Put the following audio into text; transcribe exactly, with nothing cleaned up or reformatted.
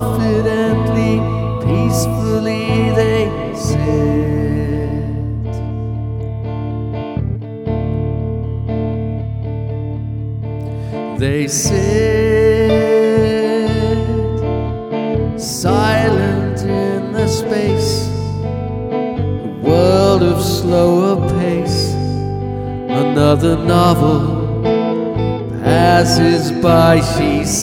confidently, peacefully they sit. They sit silent in the space, a world of slower pace. Another novel passes by, she